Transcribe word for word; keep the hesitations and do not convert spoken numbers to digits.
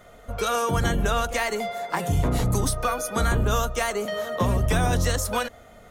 Good when I look at it, I get goosebumps when I look at it. Oh, girl, just wanna